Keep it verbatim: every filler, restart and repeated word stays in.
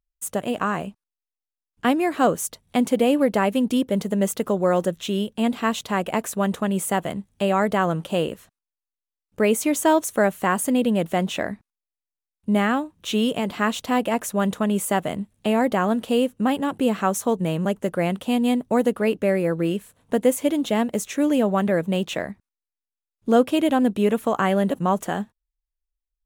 dot A I. I'm your host, and today we're diving deep into the mystical world of G and hashtag X one twenty-seven, Ardalum Cave. Brace yourselves for a fascinating adventure. Now, G and hashtag X one twenty-seven, Ardalum Cave might not be a household name like the Grand Canyon or the Great Barrier Reef, but this hidden gem is truly a wonder of nature. Located on the beautiful island of Malta,